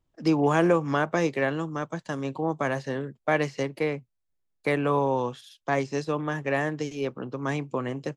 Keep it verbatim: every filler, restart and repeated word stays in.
dibujan los mapas y crean los mapas también como para hacer parecer que, que los países son más grandes y de pronto más imponentes,